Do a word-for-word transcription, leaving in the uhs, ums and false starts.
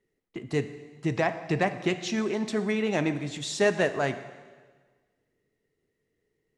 Did, did that, did that get you into reading? I mean, because you said that like,